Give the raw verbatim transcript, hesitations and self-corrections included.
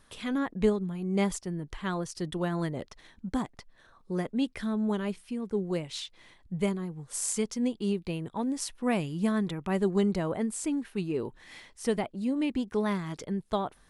cannot build my nest in the palace to dwell in it, but let me come when I feel the wish. Then I will sit in the evening on the spray yonder by the window and sing for you, so that you may be glad and thoughtful.